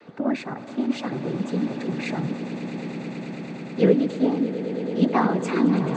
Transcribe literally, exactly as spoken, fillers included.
多少天上人间的众生，有一天遇到灿烂的